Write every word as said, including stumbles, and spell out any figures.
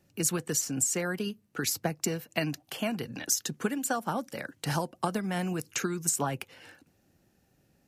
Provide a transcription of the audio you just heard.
is with the sincerity, perspective, and candidness to put himself out there to help other men with truths like,